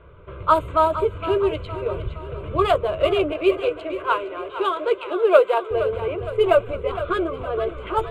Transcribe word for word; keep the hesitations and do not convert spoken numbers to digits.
Asfaltit kömürü çıkıyor. Burada önemli bir geçim kaynağı. Şu anda kömür ocaklarındayım. Siropide hanımlara çat